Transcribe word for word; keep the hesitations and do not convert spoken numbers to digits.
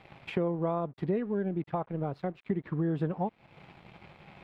Show, Rob. Today we're going to be talking about cybersecurity careers and all